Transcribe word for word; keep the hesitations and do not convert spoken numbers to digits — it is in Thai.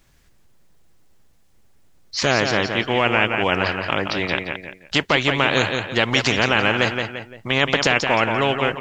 ใช่ใช่พี่ก็ว่าน่ากลัวนะเอาจริงๆอ่ะคิดไปคิดมาเอออย่ามีถึงขนาดนั้นเลยไม่งั้นประชากรโลก